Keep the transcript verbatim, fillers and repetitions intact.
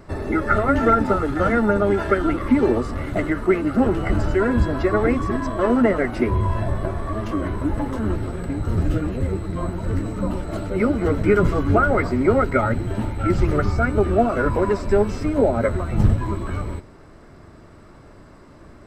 Your car runs on environmentally friendly fuels, and your green home conserves and generates its own energy. You'll grow beautiful flowers in your garden using recycled water or distilled seawater.